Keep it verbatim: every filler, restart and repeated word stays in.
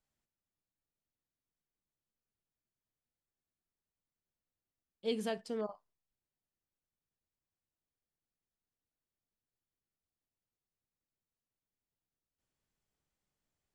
Exactement.